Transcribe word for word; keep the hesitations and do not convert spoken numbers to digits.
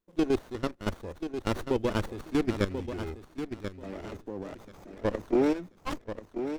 درستی هم اساس اسباب اساسی میگن اسباب اساسی میگن اسباب اساسی